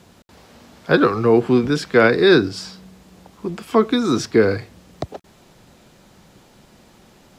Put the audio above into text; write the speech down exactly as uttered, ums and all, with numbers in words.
I don't know who this guy is. Who the fuck is this guy?